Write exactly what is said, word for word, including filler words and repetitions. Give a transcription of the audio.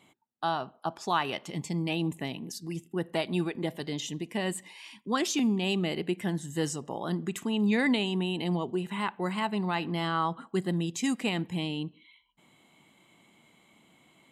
uh, apply it and to name things with, with that new written definition, because once you name it, it becomes visible. And between your naming and what we've ha- we're having right now with the Me Too campaign,